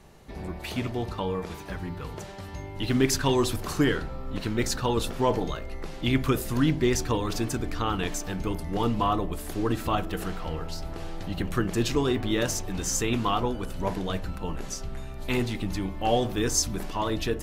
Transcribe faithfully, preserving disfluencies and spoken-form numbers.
Repeatable color with every build. You can mix colors with clear. You can mix colors with rubber-like. You can put three base colors into the Connex and build one model with forty-five different colors. You can print digital A B S in the same model with rubber-like components. And you can do all this with PolyJet